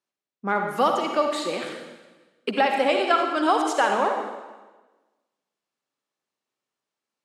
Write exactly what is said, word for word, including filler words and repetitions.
Maar wat ik ook zeg, ik blijf de hele dag op mijn hoofd staan hoor.